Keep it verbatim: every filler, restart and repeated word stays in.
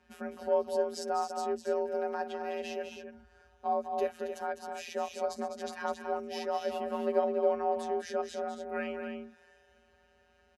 different clubs and start to build an imagination of different types of shots. Let's not just have one shot if you've only got one or two shots around the green.